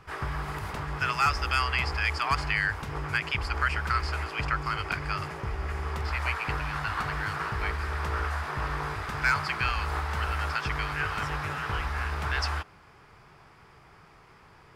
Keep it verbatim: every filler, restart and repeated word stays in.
that allows the Balinese to exhaust air, and that keeps the pressure constant as we start climbing back up. See if we can get the wheel down on the ground real quick. Bounce and go, more than a touch and go now. That's really